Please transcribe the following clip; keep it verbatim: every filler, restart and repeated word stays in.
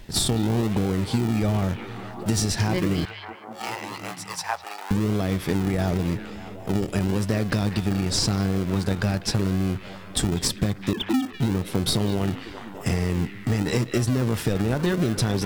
It's so long ago, and here we are. This is happening. It's, it's happening in real life, in reality. And was that God giving me a sign? Was that God telling me to expect it, you know, from someone? And man, it, it's never failed me. Now, there have been times